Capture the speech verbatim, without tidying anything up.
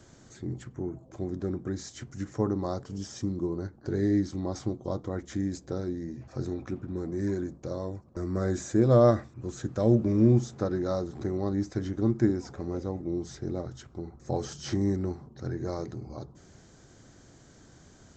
Assim, tipo, convidando pra esse tipo de formato de single, né? Três, no máximo quatro artistas e fazer um clipe maneiro e tal. Mas, sei lá, vou citar alguns, tá ligado? Tem uma lista gigantesca, mas alguns, sei lá, tipo, Faustino, tá ligado?